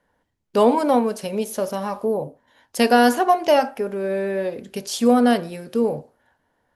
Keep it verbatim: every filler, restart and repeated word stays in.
너무너무 재밌어서 하고, 제가 사범대학교를 이렇게 지원한 이유도